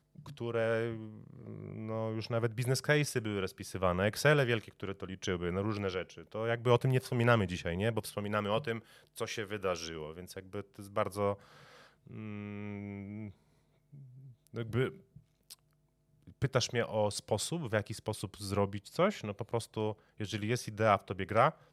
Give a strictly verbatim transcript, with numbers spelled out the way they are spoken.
które no, już nawet business case'y były rozpisywane, Excele wielkie, które to liczyły, no różne rzeczy. To jakby o tym nie wspominamy dzisiaj, nie? Bo wspominamy o tym, co się wydarzyło, więc jakby to jest bardzo mm, jakby pytasz mnie o sposób, w jaki sposób zrobić coś, no po prostu jeżeli jest idea, w tobie gra,